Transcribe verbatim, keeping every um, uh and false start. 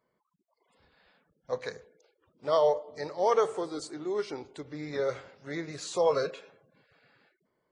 Okay. Now, in order for this illusion to be uh, really solid,